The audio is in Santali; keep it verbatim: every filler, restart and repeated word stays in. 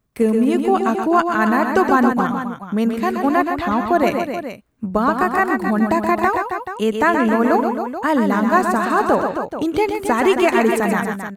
ᱠᱟᱹᱢᱤᱭᱟᱹ ᱠᱚ ᱟᱠᱚᱣᱟᱜ ᱟᱱᱟᱴ ᱫᱚ ᱵᱟᱹᱱᱩᱜᱼᱟ, ᱢᱮᱱᱠᱷᱟᱱ ᱚᱱᱟ ᱴᱷᱟᱶ ᱠᱚᱨᱮ ᱵᱟᱸᱠ ᱟᱠᱟᱱ ᱜᱷᱚᱱᱴᱟ ᱠᱟᱴᱟᱣ, ᱮᱛᱟᱝ ᱞᱚᱞᱚ ᱟᱨ ᱞᱟᱸᱜᱟ ᱥᱟᱦᱟᱣ ᱫᱚ ᱤᱧ ᱴᱷᱮᱱ ᱥᱟᱹᱨᱤᱜᱮ ᱟᱹᱲᱤᱥᱟᱱᱟ ᱾